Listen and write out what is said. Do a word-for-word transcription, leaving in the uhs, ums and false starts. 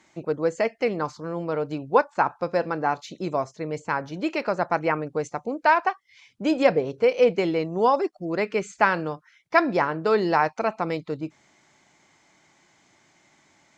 cinque due sette il nostro numero di WhatsApp per mandarci i vostri messaggi. Di che cosa parliamo in questa puntata? Di diabete e delle nuove cure che stanno cambiando il trattamento di